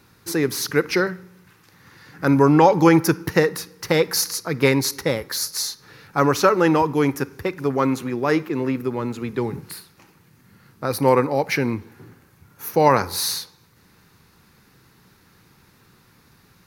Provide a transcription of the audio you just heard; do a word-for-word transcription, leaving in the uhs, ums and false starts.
of Scripture, and we're not going to pit texts against texts, and we're certainly not going to pick the ones we like and leave the ones we don't. That's not an option for us.